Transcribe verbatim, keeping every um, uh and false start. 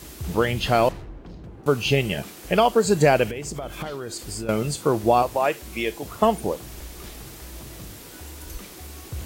Brainchild, Virginia, and offers a database about high-risk zones for wildlife vehicle conflict.